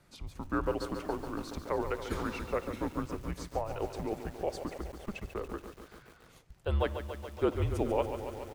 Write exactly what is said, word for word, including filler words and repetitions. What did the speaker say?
Systems for bare metal switch hardware to power next generation packet brokers that leave spline L two L three class switch with the switching fabric. And like, like, like, like that means a lot.